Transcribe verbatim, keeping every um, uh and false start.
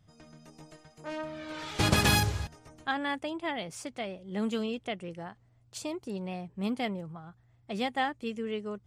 အာဏာသိမ်းထားတဲ့စစ်တပ်ရဲ့လုံခြုံရေးတပ်တွေကချင်းပြည်နယ်မင်းတပ်မြို့မှာအရပ်သားပြည်သူတွေကို